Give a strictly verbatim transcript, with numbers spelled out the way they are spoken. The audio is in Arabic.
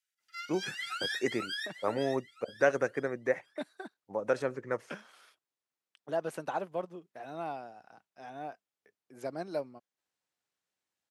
شوف باتقتل، باموت، باتدغدغ كده من الضحك، ما باقدرش أمسك نفسي. لأ، بس أنت عارف برضه يعني أنا يعني أنا زمان لمّا